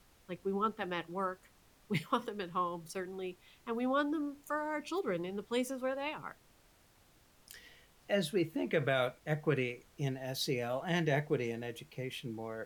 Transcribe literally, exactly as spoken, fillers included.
Like, we want them at work, we want them at home, certainly, and we want them for our children in the places where they are. As we think about equity in S E L and equity in education more